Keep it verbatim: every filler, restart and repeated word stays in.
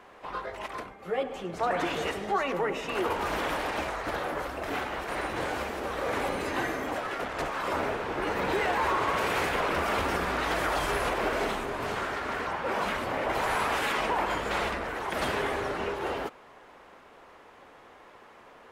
Red team's audacious bravery shield.